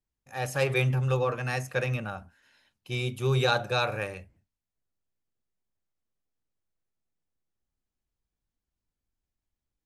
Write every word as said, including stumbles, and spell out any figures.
ऐसा इवेंट हम लोग ऑर्गेनाइज करेंगे ना कि जो यादगार रहे।